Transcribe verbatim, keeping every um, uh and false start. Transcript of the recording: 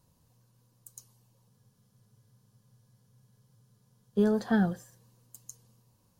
Field House.